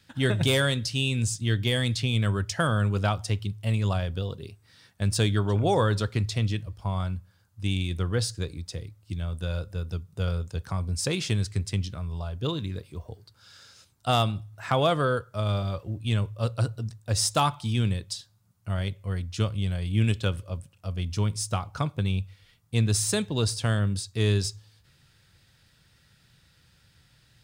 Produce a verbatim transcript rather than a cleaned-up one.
you're guaranteeing you're guaranteeing a return without taking any liability. And so your rewards are contingent upon the the risk that you take. You know, the the the the, the compensation is contingent on the liability that you hold. Um, however, uh, you know, a, a, a stock unit, all right, or a jo you know a unit of, of of a joint stock company, in the simplest terms, is